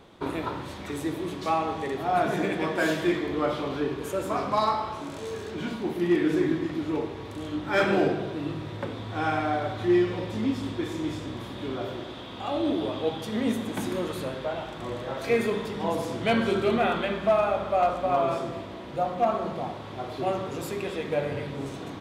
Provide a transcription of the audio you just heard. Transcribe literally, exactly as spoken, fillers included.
Taisez-vous, je parle au téléphone. Ah, c'est une mentalité qu'on doit changer. Ça, bah, bah, juste pour finir, je sais que je dis toujours mm-hmm. un mot. Mm-hmm. euh, tu es optimiste ou pessimiste du futur de l'Afrique? Ah ou optimiste, sinon je ne serais pas là. Okay. Très optimiste, même de demain, même pas, pas, pas dans pas longtemps. Absolument. Moi, je sais que j'ai galéré beaucoup.